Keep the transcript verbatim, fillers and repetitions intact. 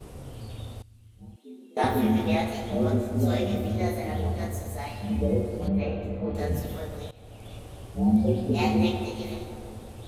Dafür gewährt er Gott, Zeuge vieler seiner Wunder zu sein und Weltwunder zu vollbringen. Er entdeckte ihre